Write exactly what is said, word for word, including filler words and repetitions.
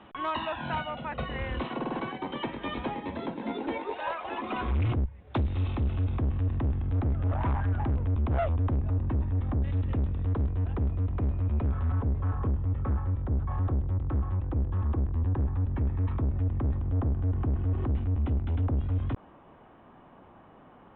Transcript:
Non lo stavo facendo.